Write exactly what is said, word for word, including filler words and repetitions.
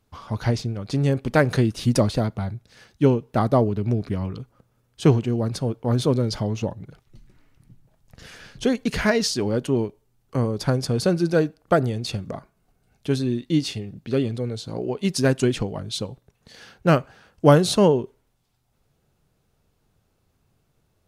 好开心哦！今天不但可以提早下班，又达到我的目标了，所以我觉得完售完售真的超爽的。所以一开始我在做呃餐车，甚至在半年前吧，就是疫情比较严重的时候，我一直在追求完售。那完售